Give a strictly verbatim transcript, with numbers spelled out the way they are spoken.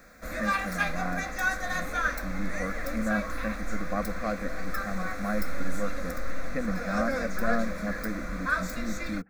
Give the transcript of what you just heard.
Tina, thank you for the Bible Project, for the time with Mike, for the work that Tim and John have done, and I pray that you will continue to